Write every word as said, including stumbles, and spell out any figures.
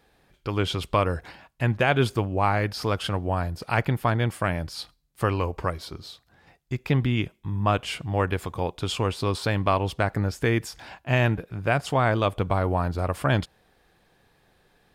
delicious butter. And that is the wide selection of wines I can find in France for low prices. It can be much more difficult to source those same bottles back in the States, and that's why I love to buy wines out of France.